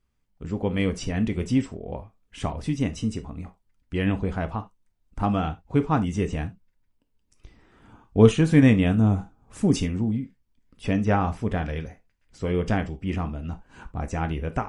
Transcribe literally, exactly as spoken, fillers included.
如果没有钱这个基础，少去见亲戚朋友，别人会害怕，他们会怕你借钱。我十岁那年呢，父亲入狱，全家负债累累，所有债主逼上门呢，把家里的大